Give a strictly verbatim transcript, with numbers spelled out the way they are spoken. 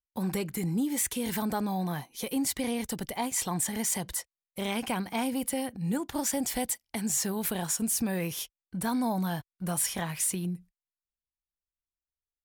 Ontdek de nieuwe skyr van Danone, geïnspireerd op het IJslandse recept. Rijk aan eiwitten, nul procent vet en zo verrassend smeuig. Danone, dat is graag zien.